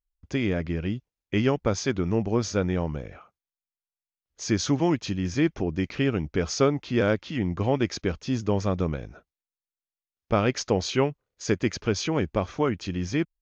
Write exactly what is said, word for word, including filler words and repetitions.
et aguerri, ayant passé de nombreuses années en mer. C'est souvent utilisé pour décrire une personne qui a acquis une grande expertise dans un domaine. Par extension, cette expression est parfois utilisée